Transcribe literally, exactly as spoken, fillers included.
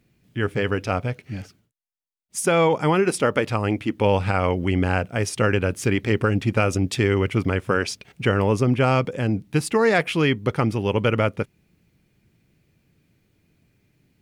Your favorite topic? Yes. So I wanted to start by telling people how we met. I started at City Paper in two thousand two, which was my first journalism job. And this story actually becomes a little bit about the